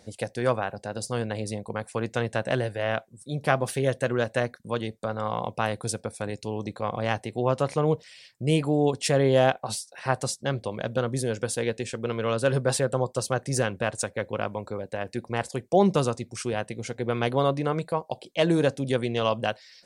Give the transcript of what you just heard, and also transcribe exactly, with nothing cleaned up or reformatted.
egy-kettő javára, tehát azt nagyon nehéz ilyenkor megfordítani, tehát eleve inkább a félterületek, vagy éppen a, a pálya közepe felé tolódik a, a játék óhatatlanul. Négó cseréje, azt, hát azt nem tudom, ebben a bizonyos beszélgetésben, amiről az előbb beszéltem, ott azt már tíz percekkel korábban követeltük, mert hogy pont az a típusú játékos, akiben megvan a dinamika, aki előre tudja vinni a labdát,